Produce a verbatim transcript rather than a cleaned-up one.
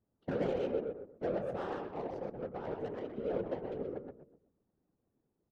Today, Illuspot also provides an ideal venue